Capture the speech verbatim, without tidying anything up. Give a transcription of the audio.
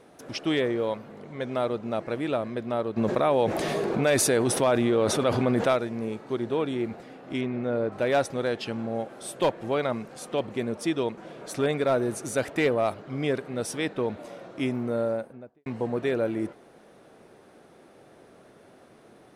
Spoštujejo mednarodna pravila, mednarodno pravo, naj se ustvarijo seveda humanitarni koridorji in da jasno rečemo stop vojnam, stop genocidu. Slovenj Gradec zahteva mir na svetu in na tem bomo delali.